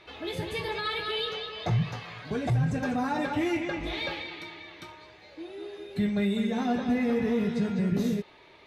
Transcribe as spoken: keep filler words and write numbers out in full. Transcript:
बोले सच्चे दरबार की, बोले सच्चे दरबार की कि मैया तेरे चुनरे